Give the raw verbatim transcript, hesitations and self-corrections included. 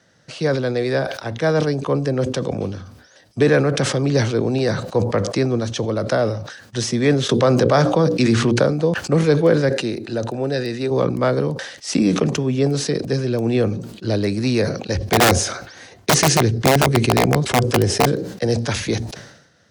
de la Navidad a cada rincón de nuestra comuna. Ver a nuestras familias reunidas, compartiendo unas chocolatadas, recibiendo su pan de Pascua y disfrutando, nos recuerda que la comuna de Diego Almagro sigue contribuyéndose desde la unión, la alegría, la esperanza. Ese es el espíritu que queremos fortalecer en estas fiestas.